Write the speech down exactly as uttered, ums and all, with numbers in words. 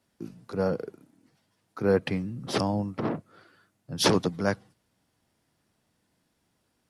gra- grating sound, and so the black